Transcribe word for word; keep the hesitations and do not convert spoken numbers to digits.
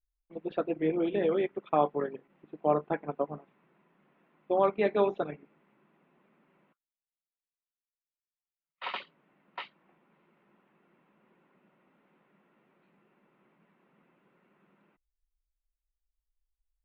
বন্ধুদের সাথে বের হইলে ওই একটু খাওয়া পড়ে যায়, কিছু করার থাকে না তখন আর। তোমার কি একই অবস্থা নাকি?